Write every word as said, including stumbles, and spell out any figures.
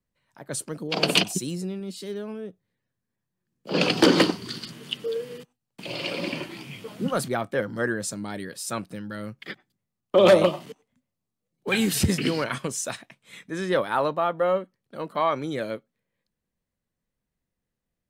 I could sprinkle on some seasoning and shit on it. You must be out there murdering somebody or something, bro. Like, what are you just doing outside? This is your alibi, bro. Don't call me up.